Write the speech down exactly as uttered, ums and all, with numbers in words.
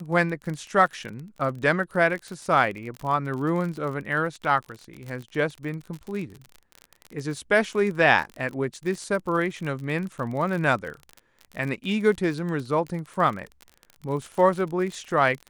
When the construction of democratic society upon the ruins of an aristocracy has just been completed, is especially that at which this separation of men from one another, and the egotism resulting from it, most forcibly strike